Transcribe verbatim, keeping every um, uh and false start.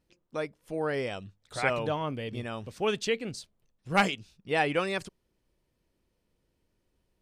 like four a.m. Crack so, of dawn, baby. You know, before the chickens. Right. Yeah, you don't even have to